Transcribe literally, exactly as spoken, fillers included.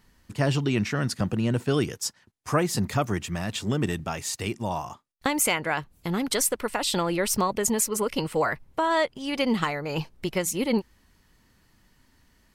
Casualty Insurance Company and Affiliates. Price and coverage match limited by state law. I'm Sandra, and I'm just the professional your small business was looking for. But you didn't hire me because you didn't...